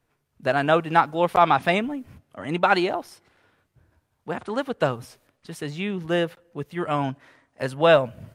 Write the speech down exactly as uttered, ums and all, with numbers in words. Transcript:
that I know did not glorify my family or anybody else. We have to live with those, just as you live with your own as well.